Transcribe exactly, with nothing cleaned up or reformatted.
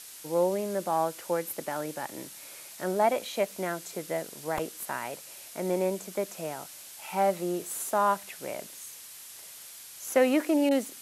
rolling the ball towards the belly button. And let it shift now to the right side, and then into the tail. Heavy, soft ribs. So you can use